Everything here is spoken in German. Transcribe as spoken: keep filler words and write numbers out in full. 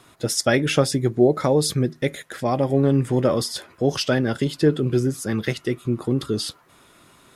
Das zweigeschossige Burghaus mit Eckquaderungen wurde aus Bruchsteinen errichtet und besitzt einen rechteckigen Grundriss.